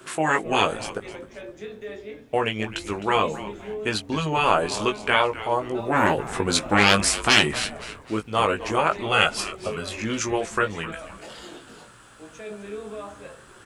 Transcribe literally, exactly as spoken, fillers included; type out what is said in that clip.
For it was that, pouring into the room, his blue eyes looked out upon the world from his bronze face, with not a jot less of his usual friendliness.